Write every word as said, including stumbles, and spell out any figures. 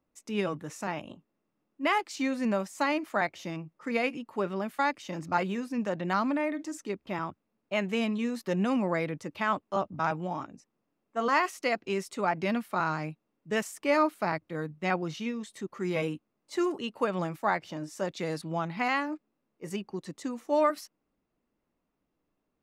still the same. Next, using the same fraction, create equivalent fractions by using the denominator to skip count and then use the numerator to count up by ones. The last step is to identify the scale factor that was used to create two equivalent fractions, such as one half is equal to two fourths,